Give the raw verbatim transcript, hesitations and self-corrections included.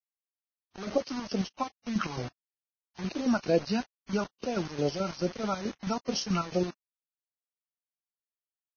La foto del transport inclou el quilometratge i el preu de les hores de treball del personal de l'hotel.